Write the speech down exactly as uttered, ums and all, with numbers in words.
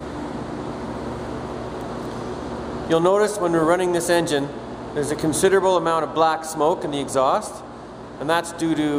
You'll notice when we're running this engine, there's a considerable amount of black smoke in the exhaust, and that's due to